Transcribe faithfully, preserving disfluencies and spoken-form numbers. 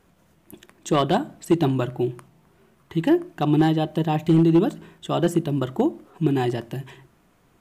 चौदह सितंबर को। ठीक है, कब मनाया जाता है राष्ट्रीय हिंदी दिवस? चौदह सितंबर को मनाया जाता है।